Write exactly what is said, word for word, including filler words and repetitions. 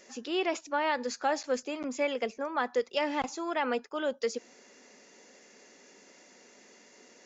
kiiresti majanduskasvust ilmselgelt lummatud ja üha suuremaid kulutusi